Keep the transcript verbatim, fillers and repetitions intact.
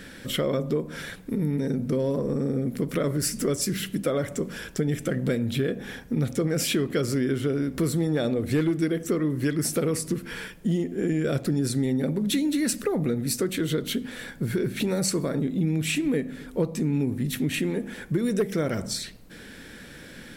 Trzeba do, do poprawy sytuacji w szpitalach, to, to niech tak będzie. Natomiast się okazuje, że pozmieniano wielu dyrektorów, wielu starostów, i, a tu nie zmienia, bo gdzie indziej jest problem w istocie rzeczy w finansowaniu i musimy o tym mówić, musimy, były deklaracje.